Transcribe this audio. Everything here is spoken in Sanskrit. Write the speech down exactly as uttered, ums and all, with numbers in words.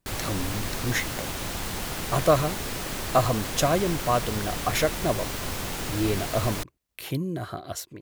तं दूषितम्, अतः अहं चायं पातुं न अशक्नवम्, येन अहं खिन्नः अस्मि।